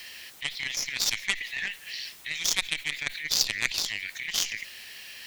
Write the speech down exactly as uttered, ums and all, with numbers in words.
Donc, une fois ce fait binaire, on vous souhaite de bonnes vacances, c'est moi qui suis en vacances.